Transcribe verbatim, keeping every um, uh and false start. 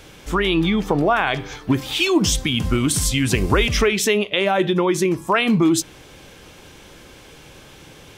freeing you from lag with huge speed boosts using ray tracing, A I denoising, frame boost,